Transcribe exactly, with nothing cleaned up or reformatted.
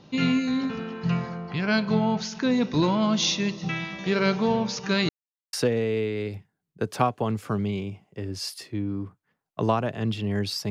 Пироговская площадь, Пироговская. Say the top one for me is to a lot of engineers think